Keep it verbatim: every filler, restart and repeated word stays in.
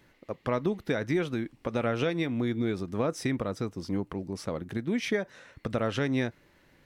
Продукты, одежда, подорожание майонеза. двадцать семь процентов за него проголосовали. Грядущее подорожание